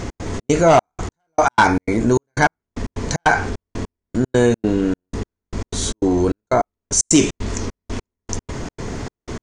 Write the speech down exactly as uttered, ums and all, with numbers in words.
นี่ก็เราอ่านดูนะครับถ้าหนึ่งศูนย์ก็สิบ